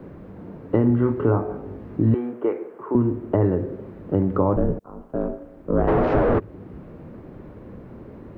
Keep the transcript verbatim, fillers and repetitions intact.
Andrew Clark, Lee Geck-Hoon Ellen, and Gordon Arthur Ransome.